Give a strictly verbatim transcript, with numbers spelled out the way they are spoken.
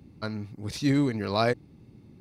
with you in your life.